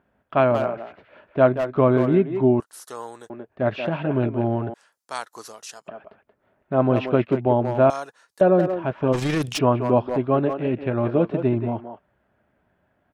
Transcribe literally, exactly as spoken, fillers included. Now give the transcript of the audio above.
قرار است در گالری گولدستون در شهر ملبورن برگزار شود. نمایشگاهی که بامزد در آن تصاویر جانباختگان اعتراضات دیما